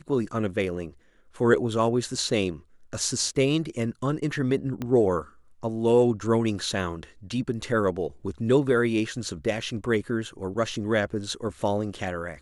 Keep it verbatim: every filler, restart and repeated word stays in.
equally unavailing, for it was always the same, a sustained and unintermittent roar, a low, droning sound, deep and terrible, with no variations of dashing breakers or rushing rapids or falling cataracts.